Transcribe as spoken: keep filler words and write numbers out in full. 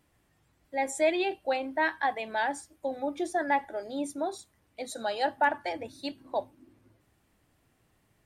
La serie cuenta además con muchos anacronismos, en su mayor parte de hip hop.